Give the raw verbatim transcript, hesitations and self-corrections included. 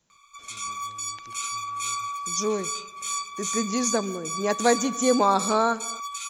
Джой, ты следишь за мной? Не отводи тему, ага.